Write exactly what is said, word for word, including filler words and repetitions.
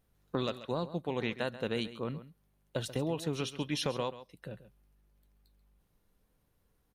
L'actual popularitat de Bacon es deu als seus estudis sobre òptica.